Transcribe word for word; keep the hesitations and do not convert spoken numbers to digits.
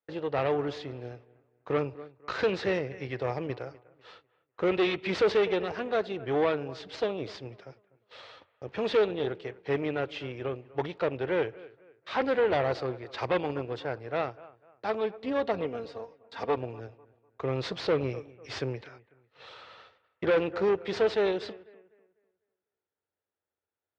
까지도 날아오를 수 있는 그런 큰 새이기도 합니다. 그런데 이 비서새에게는 한 가지 묘한 습성이 있습니다. 평소에는요, 이렇게 뱀이나 쥐 이런 먹잇감들을 하늘을 날아서 잡아먹는 것이 아니라 땅을 뛰어다니면서 잡아먹는 그런 습성이 있습니다. 이런 그 비서새의 습